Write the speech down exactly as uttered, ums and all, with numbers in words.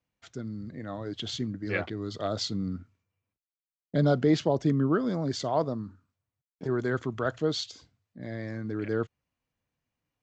and you know, it just seemed to be yeah. like it was us and and that baseball team. We really only saw them. They were there for breakfast, and they were yeah. there